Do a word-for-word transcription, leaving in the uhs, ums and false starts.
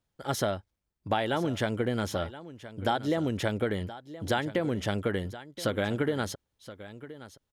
आसा, बायलां मनशांकडेन आसा, दादल्या मनशांकडेन, जाणट्या मनशांकडेन, सगळ्यांकडेन आसा.